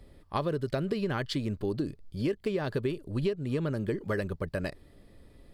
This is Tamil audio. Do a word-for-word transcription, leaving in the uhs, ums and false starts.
அவரது தந்தையின் ஆட்சியின் போது இயற்கையாகவே உயர் நியமனங்கள் வழங்கப்பட்டன.